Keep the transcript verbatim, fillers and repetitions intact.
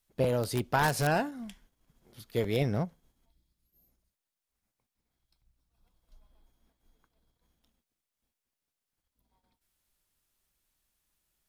Pero si pasa, pues qué bien, ¿no?